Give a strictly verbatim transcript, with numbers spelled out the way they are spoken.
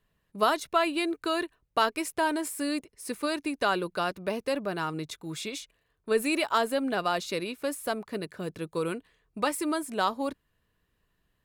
واجپاین کٔر پٲکِستانس سۭتۍ سِفٲرتی تعلُقات بہتر بناونٕچ کوٗشش، ؤزیٖرِ اعظم نواز شریٖفس سمکھنہٕ خٲطرٕ کوٚرُن بسہِ منٛز لاہور۔